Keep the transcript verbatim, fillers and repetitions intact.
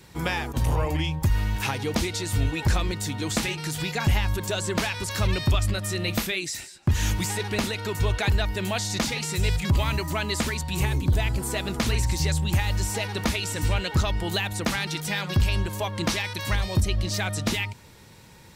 Map, Brody. How your bitches when we come into your state? Cause we got half a dozen rappers come to bust nuts in they face. We sippin' liquor, but got nothing much to chase. And if you wanna run this race, be happy back in seventh place. Cause yes, we had to set the pace and run a couple laps around your town. We came to fucking jack the crown while taking shots of Jack.